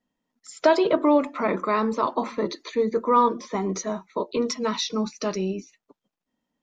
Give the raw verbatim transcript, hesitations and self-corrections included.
Study abroad programs are offered through the Grant Center for International Studies.